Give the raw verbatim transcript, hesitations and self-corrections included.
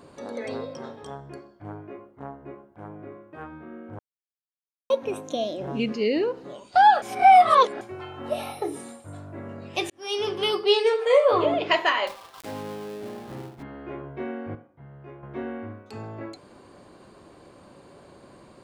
three. I like this game. You do? Oh, yes! It's green and blue, green and blue. Yay, high five.